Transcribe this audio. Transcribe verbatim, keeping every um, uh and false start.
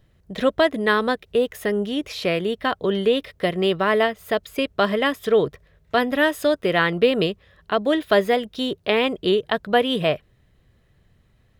ध्रुपद नामक एक संगीत शैली का उल्लेख करने वाला सबसे पहला स्रोत पंद्रह सौ तिरानबे में अबुल फ़ज़ल की ऐन ए अकबरी है।